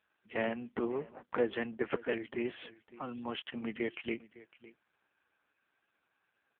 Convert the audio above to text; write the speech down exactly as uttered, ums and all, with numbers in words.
and to present difficulties almost immediately.